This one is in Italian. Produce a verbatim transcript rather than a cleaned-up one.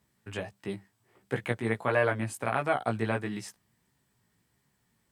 progetti per capire qual è la mia strada al di là degli